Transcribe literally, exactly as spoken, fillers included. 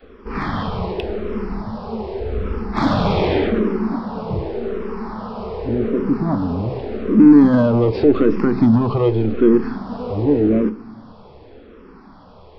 Nie, no słuchaj, z takich dwóch rodzin tych.